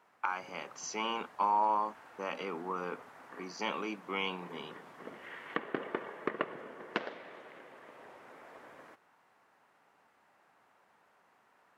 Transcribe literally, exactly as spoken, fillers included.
I had seen all that it would presently bring me.